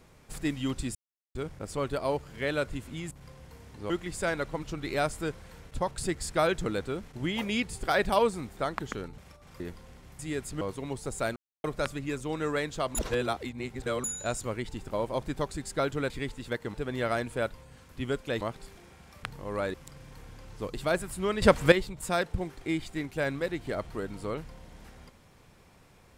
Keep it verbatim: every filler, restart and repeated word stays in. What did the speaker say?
den U T C. Das sollte auch relativ easy so möglich sein. Da kommt schon die erste Toxic Skull Toilette. We need dreitausend. Dankeschön. Okay. Sie jetzt mit. So muss das sein. Dadurch, dass wir hier so eine Range haben. Erstmal richtig drauf. Auch die Toxic Skull Toilette richtig weggemacht. Wenn ihr reinfährt, die wird gleich gemacht. Alright. So, ich weiß jetzt nur nicht, ab welchem Zeitpunkt ich den kleinen Medic hier upgraden soll.